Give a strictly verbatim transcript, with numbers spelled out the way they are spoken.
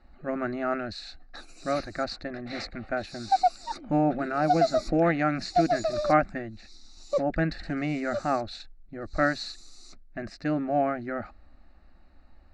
Romanianus, wrote Augustine in his Confession, who, when I was a poor young student in Carthage, opened to me your house, your purse, and still more your